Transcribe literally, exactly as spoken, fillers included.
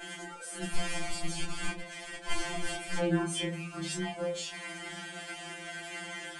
Play Master English Language.